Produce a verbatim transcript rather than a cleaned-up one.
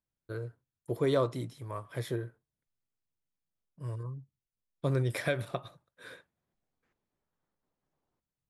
呃，不会要弟弟吗？还是嗯，哦，那你开吧。